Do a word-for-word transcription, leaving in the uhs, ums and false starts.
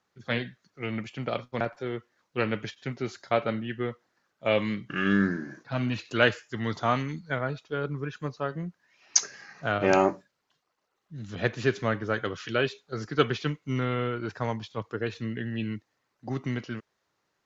ist man, oder eine bestimmte Art von Härte oder ein bestimmtes Grad an Liebe ähm, mm. kann nicht gleich simultan erreicht werden, würde ich mal sagen. Ähm, ja. Hätte ich jetzt mal gesagt, aber vielleicht, also es gibt ja bestimmt eine, das kann man bestimmt noch berechnen, irgendwie einen guten Mittel